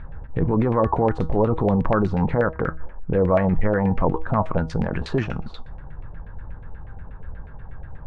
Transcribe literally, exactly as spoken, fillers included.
It will give our courts a political and partisan character, thereby impairing public confidence in their decisions.